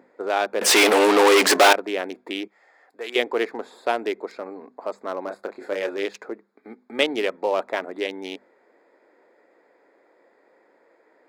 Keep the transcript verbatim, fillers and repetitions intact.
az Alpecin Uno X Bardianity, de ilyenkor, és most szándékosan használom ezt a kifejezést, hogy mennyire Balkán, hogy ennyi